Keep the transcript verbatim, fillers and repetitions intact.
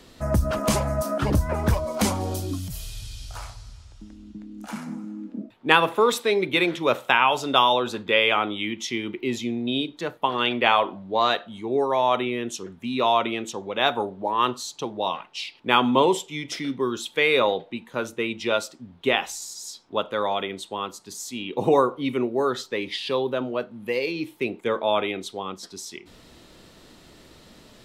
Now, the first thing to getting to one thousand dollars a day on YouTube is you need to find out what your audience or the audience or whatever wants to watch. Now, most YouTubers fail because they just guess what their audience wants to see, or even worse, they show them what they think their audience wants to see.